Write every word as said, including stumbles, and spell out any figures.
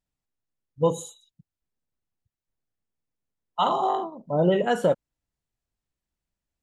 بص. اه، ما للاسف.